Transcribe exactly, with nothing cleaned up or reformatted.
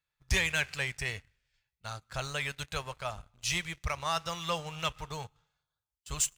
బుద్ధి అయినట్లయితే నా కళ్ళ ఎదుట ఒక జీవి ప్రమాదంలో ఉన్నప్పుడు చూస్తూ